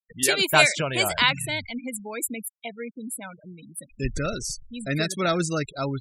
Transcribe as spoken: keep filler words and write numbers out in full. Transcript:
Yep, to be fair, his Ive. accent and his voice makes everything sound amazing. It does. He's and that's what I was like. I was